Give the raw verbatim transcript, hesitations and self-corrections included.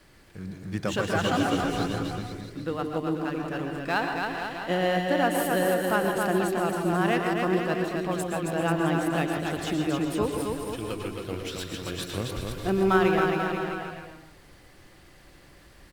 Witam Przepraszam, była pomyłka literówka. E, teraz e, pan Stanisław Marek, Komitet Polska Liberalna i Strajk Przedsiębiorców. Dzień dobry, witam wszystkich Państwa. Maria.